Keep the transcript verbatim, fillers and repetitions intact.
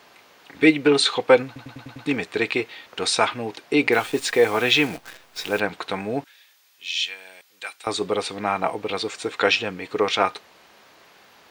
Byť byl schopen těmi triky dosáhnout i grafického režimu, vzhledem k tomu, že data zobrazovaná na obrazovce v každém mikrořádku